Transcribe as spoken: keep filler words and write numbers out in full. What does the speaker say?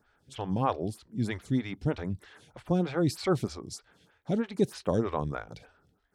some models using three D printing of planetary surfaces. How did you get started on that?